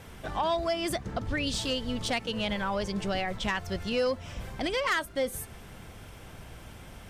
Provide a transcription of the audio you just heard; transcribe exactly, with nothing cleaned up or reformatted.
Always appreciate you checking in and always enjoy our chats with you. I think I asked this